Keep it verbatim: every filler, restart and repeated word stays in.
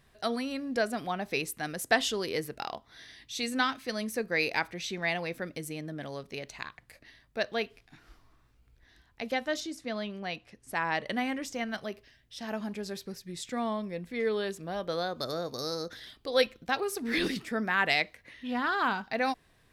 Aline doesn't want to face them, especially Isabel. She's not feeling so great after she ran away from Izzy in the middle of the attack. But, like, I get that she's feeling, like, sad. And I understand that, like, shadow hunters are supposed to be strong and fearless, blah, blah, blah, blah, blah. But, like, that was really dramatic. Yeah. I don't